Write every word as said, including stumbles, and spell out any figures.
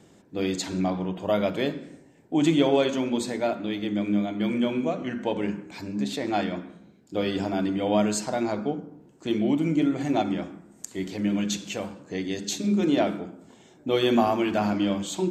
너희 장막으로 돌아가되 오직 여호와의 종 모세가 너에게 명령한 명령과 율법을 반드시 행하여 너희 하나님 여호와를 사랑하고 그의 모든 길로 행하며 그의 계명을 지켜 그에게 친근히 하고 너희의 마음을 다하며 성